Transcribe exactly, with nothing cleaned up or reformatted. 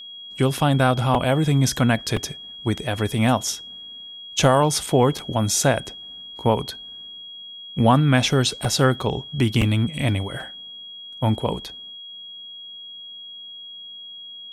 You'll find out how everything is connected with everything else. Charles Fort once said, quote, "One measures a circle beginning anywhere," unquote.